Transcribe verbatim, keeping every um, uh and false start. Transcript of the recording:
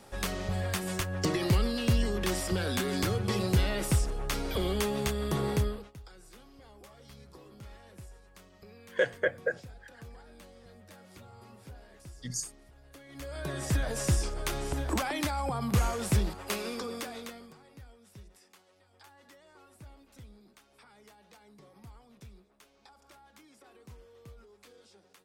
The money you the smell, you no be mess. Mm. Yes. Right now I'm browsing.